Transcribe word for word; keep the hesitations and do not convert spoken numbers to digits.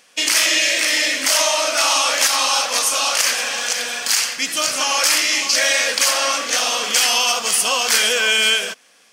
بی تو تاریک دنیا یا بسانه